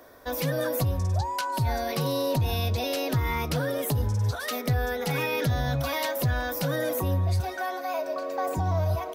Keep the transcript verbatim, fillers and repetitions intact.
Jolie bébé, ma douce, je te donnerai mon cœur sans souci. Je te le donnerai de toute façon.